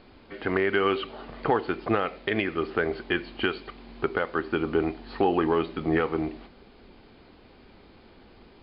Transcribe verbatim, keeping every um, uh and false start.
tomatoes. Of course, it's not any of those things. It's just the peppers that have been slowly roasted in the oven.